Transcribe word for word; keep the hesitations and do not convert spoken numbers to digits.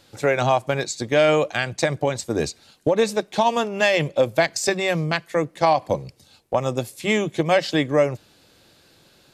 Three and a half minutes to go and ten points for this. What is the common name of Vaccinium macrocarpon, one of the few commercially grown